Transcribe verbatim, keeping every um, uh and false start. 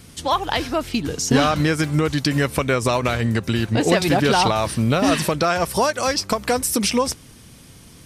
gesprochen, eigentlich über vieles. Ja, mir sind nur die Dinge von der Sauna hängen geblieben und ja wie wir klar. schlafen. Ne? Also von daher freut euch, kommt ganz zum Schluss.